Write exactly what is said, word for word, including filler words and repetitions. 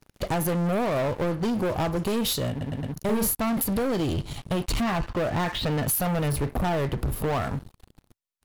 as a moral or legal obligation, a responsibility, a task or action that someone is required to perform.